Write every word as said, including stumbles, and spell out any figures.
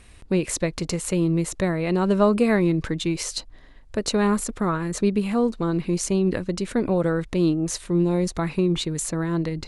We expected to see in Miss Berry another vulgarian produced, but to our surprise we beheld one who seemed of a different order of beings from those by whom she was surrounded.